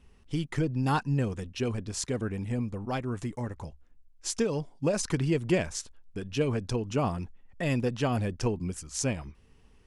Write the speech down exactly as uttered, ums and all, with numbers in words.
He could not know that Joe had discovered in him the writer of the article. Still, less could he have guessed that Joe had told John, and that John had told Missus Sam.